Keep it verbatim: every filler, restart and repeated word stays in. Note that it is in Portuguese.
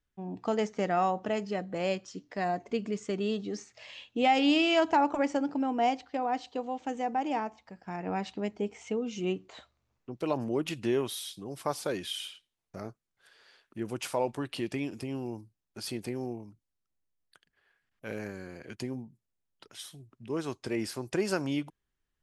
com colesterol, pré-diabética, triglicerídeos. E aí eu tava conversando com o meu médico e eu acho que eu vou fazer a bariátrica, cara. Eu acho que vai ter que ser o jeito. Então, pelo amor de Deus, não faça isso, tá? E eu vou te falar o porquê. Tenho, tenho, assim, tenho, é, eu tenho acho que são dois ou três, são três amigos